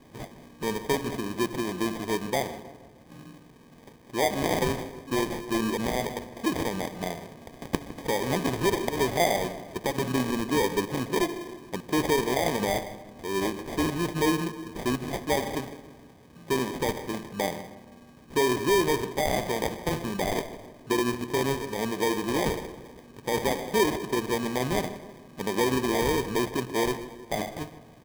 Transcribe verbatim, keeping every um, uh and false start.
for the purposes of which it was legal body. What matters is the amount of push on that body. So you can hit it really hard, but that doesn't do really good. But if you hit it and push it long enough, so it exceeds movement, exceeds flexion, then it starts to reach the body. So there's really no surprise on that thinking about it, but it is dependent on the weight of the air. Because that push depends on the momentum, and the weight of the air is the most important factor